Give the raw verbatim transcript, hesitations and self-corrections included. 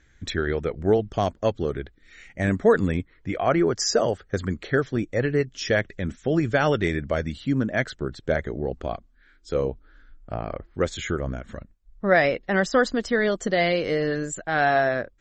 material that WorldPop uploaded, and importantly, the audio itself has been carefully edited, checked, and fully validated by the human experts back at WorldPop. So uh, rest assured on that front. Right. And our source material today is uh,